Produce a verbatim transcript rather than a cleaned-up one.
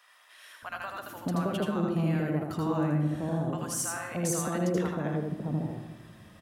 When I got the full-time job here at Mackay, I was so excited to come back.